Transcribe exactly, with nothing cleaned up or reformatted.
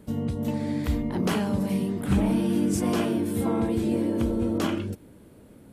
I'm going crazy for you.